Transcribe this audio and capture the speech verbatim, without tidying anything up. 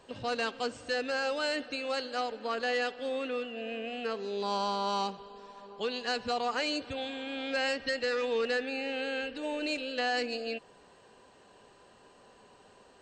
خلق السماوات والأرض ليقولن الله قل أفرأيتم ما تدعون من دون الله إن